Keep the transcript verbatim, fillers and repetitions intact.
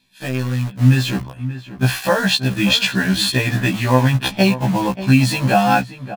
failing miserably. The first of these truths stated that you're incapable of pleasing God